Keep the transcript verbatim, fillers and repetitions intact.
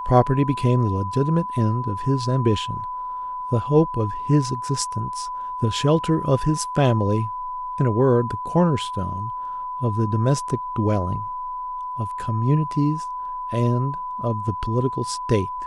Property became the legitimate end of his ambition, the hope of his existence, the shelter of his family, in a word, the cornerstone of the domestic dwelling, of communities, and of the political state.